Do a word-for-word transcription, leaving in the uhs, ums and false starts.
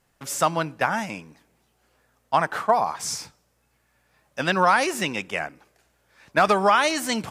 of someone dying on a cross and then rising again. Now, the rising